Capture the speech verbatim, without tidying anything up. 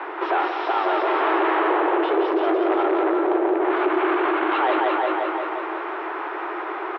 solid, piece of pipe,